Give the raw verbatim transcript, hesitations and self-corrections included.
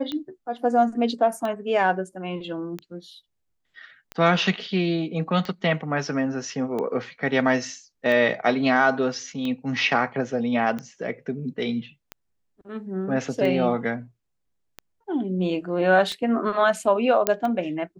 pode fazer umas meditações guiadas também juntos. Tu acha que em quanto tempo, mais ou menos, assim, eu, eu ficaria mais é, alinhado, assim, com chakras alinhados, é que tu me entende? Com Uhum, essa tua sei. yoga? Ah, amigo, eu acho que não não é só o yoga também, né?